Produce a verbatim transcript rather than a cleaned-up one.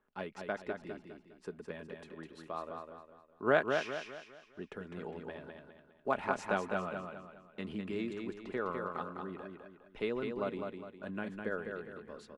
I expected thee, said the bandit to Rita's father. Wretch, returned the old man, what hast thou done? And he gazed with terror on Rita, pale and bloody, a knife buried in her bosom.